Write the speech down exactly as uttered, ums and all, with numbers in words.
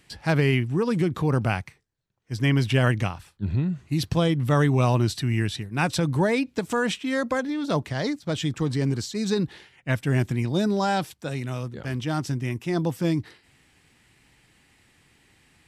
have a really good quarterback. His name is Jared Goff. Mm-hmm. He's played very well in his two years here. Not so great the first year, but he was okay, especially towards the end of the season after Anthony Lynn left, uh, you know, the yeah. Ben Johnson, Dan Campbell thing.